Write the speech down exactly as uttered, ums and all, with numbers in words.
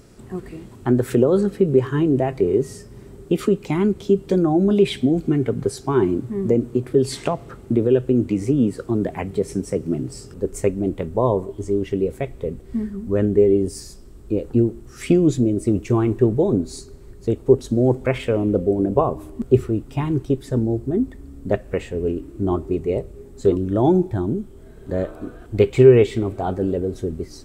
Okay. And the philosophy behind that is, if we can keep the normalish movement of the spine, mm. then it will stop developing disease on the adjacent segments. The segment above is usually affected mm-hmm. when there is, yeah, you fuse means you join two bones. So it puts more pressure on the bone above. If we can keep some movement, that pressure will not be there. So in long term, the deterioration of the other levels will be